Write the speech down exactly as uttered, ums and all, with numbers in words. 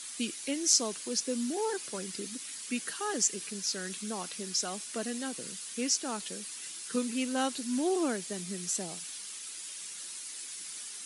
The insult was the more pointed because it concerned not himself but another, his daughter, whom he loved more than himself.